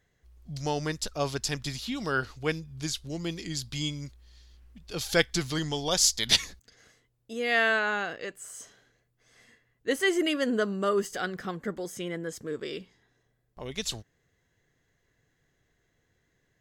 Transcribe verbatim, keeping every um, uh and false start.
moment of attempted humor when this woman is being effectively molested. Yeah, it's... This isn't even the most uncomfortable scene in this movie. Oh, it gets...